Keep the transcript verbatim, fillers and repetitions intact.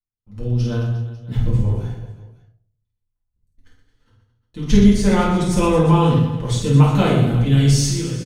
bouře nepovoluje. Ty učedníci reagují zcela normálně, prostě makají, napínají síly.